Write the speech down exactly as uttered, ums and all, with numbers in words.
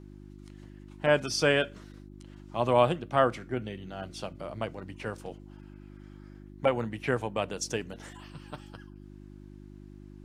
Had to say it. Although I think the Pirates are good in eighty-nine, so I might want to be careful. Might want to be careful about that statement.